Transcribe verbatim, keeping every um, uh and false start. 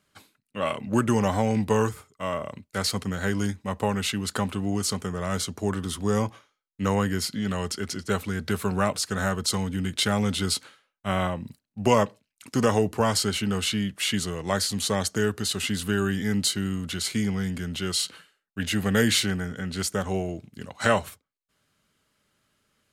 Uh, we're doing a home birth. Uh, that's something that Haley, my partner, she was comfortable with, something that I supported as well, knowing it's, you know, it's it's, it's definitely a different route. It's going to have its own unique challenges. Um, but through that whole process, you know, she she's a licensed massage therapist, so she's very into just healing and just rejuvenation and, and just that whole, you know, health.